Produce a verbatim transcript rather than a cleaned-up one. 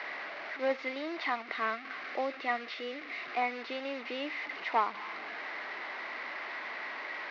Roselyne Changpang, O Tianqin, and Genevieve Chua.